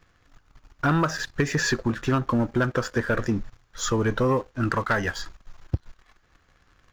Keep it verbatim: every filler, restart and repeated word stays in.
Ambas especies se cultivan como plantas de jardín, sobre todo en rocallas.